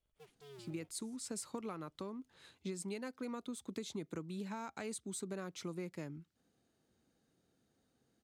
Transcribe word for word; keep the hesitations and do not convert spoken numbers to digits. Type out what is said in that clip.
Vědců se shodla na tom, že změna klimatu skutečně probíhá a je způsobená člověkem.